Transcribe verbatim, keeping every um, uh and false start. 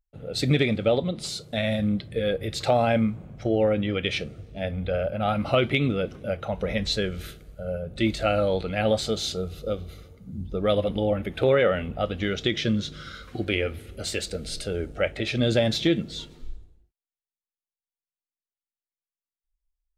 significant developments, and uh, it's time for a new edition. And, uh, and I'm hoping that a comprehensive, uh, detailed analysis of, of the relevant law in Victoria and other jurisdictions will be of assistance to practitioners and students.